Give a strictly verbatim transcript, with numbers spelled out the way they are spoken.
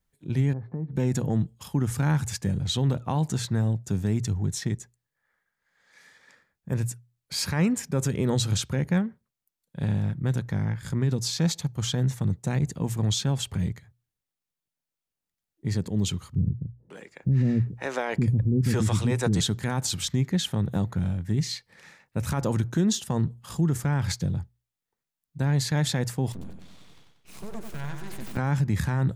Leren steeds beter om goede vragen te stellen, zonder al te snel te weten hoe het zit. En het schijnt dat we in onze gesprekken uh, met elkaar gemiddeld zestig procent van de tijd over onszelf spreken. Is het onderzoek gebleken. En waar ik veel van geleerd heb, is Socrates op Sneakers van Elke Wiss. Dat gaat over de kunst van goede vragen stellen. Daarin schrijft zij het volgende. Goede vragen zijn vragen die gaan